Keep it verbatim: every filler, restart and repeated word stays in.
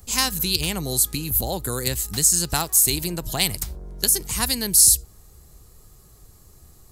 Have the animals be vulgar if this is about saving the planet. Doesn't having them